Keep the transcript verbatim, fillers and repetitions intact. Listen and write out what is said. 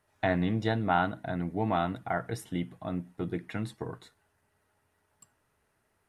An Indian man and woman are asleep on public transport.